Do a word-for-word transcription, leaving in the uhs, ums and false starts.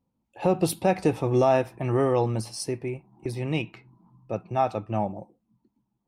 Her perspective of life in rural Mississippi is unique, but not abnormal.